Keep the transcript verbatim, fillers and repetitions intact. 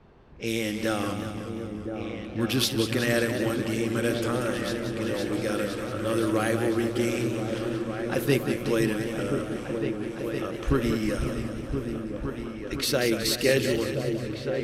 And, um, and we're just looking at it one game at a time. You know, we got a, another rivalry game. I think we played a, a pretty, uh, pretty exciting schedule.